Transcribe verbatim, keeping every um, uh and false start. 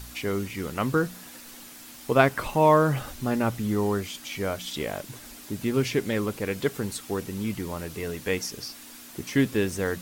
shows you a number. Well, that car might not be yours just yet. The dealership may look at a different score than you do on a daily basis. The truth is, there are